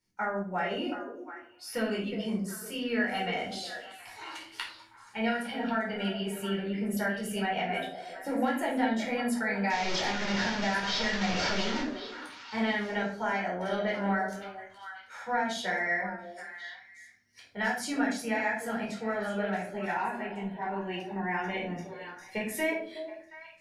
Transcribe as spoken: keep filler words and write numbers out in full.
are white so that you can see your image. I know it's kind of hard to maybe see, but you can start to see my image. So once I'm done transferring, guys, I'm going to come back here to my clean, and then I'm going to apply a little bit more pressure. And not too much. See, I accidentally tore a little bit of my plate off. I can probably come around it and fix it.